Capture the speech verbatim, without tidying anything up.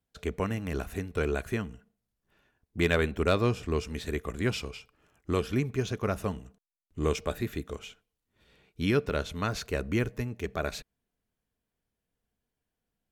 que ponen el acento en la acción. Bienaventurados los misericordiosos, los limpios de corazón, los pacíficos, y otras más que advierten que para